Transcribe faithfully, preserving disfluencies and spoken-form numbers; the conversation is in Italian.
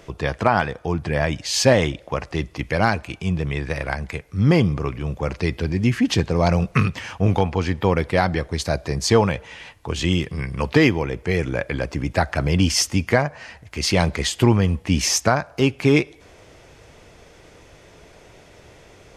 o teatrale, oltre ai sei quartetti per archi. Hindemith era anche membro di un quartetto, ed è difficile trovare un, un compositore che abbia questa attenzione così notevole per l'attività cameristica, che sia anche strumentista e che